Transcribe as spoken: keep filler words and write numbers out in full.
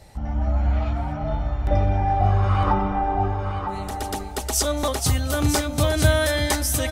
चलो चिल्लम बनाए